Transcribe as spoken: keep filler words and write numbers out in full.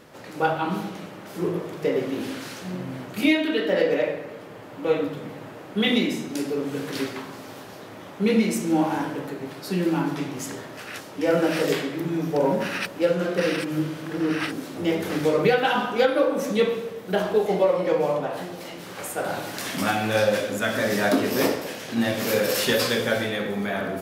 ba am lu ëpp télé bi ki ngeen tudde télé bi rek doy na tudd ministre mooy borom dëkk bi ministre moo aar dëkk bi suñu maam ministre la yal na télé bi du ñu borom yal na télé bi du ñu nekk ñu borom yal na am yal na uuf ñëpp ndax kooku borom njaboot la salaam. man Zakaria Kébé nekk chef de cabinet bu maire